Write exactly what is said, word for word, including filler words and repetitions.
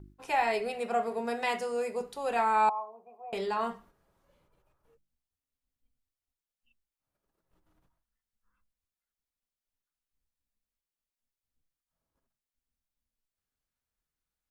Ok, quindi proprio come metodo di cottura usi quella?